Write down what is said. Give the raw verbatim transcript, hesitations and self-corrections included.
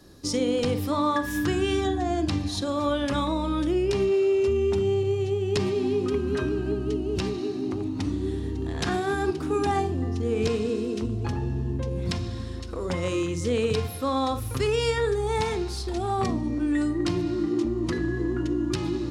If I'm feeling so lonely, I'm crazy, crazy for feeling so